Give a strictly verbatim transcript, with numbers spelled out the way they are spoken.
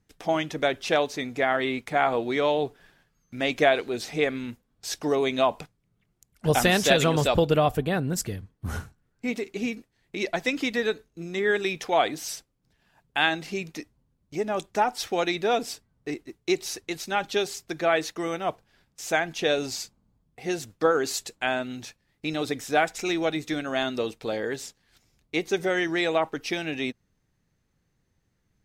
point about Chelsea and Gary Cahill, we all make out it was him screwing up. Well, Sanchez almost pulled it off again this game. he, he, he, I think he did it nearly twice, and he, you know, that's what he does. It, it's it's not just the guy screwing up. Sanchez, his burst, and he knows exactly what he's doing around those players. It's a very real opportunity.